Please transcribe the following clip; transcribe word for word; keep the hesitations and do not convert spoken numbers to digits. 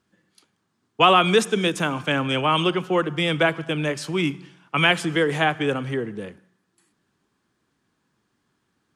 While I miss the Midtown family and while I'm looking forward to being back with them next week, I'm actually very happy that I'm here today.